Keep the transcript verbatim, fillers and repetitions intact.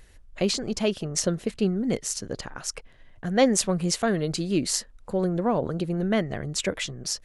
patiently taking some fifteen minutes to the task, and then swung his phone into use, calling the roll and giving the men their instructions.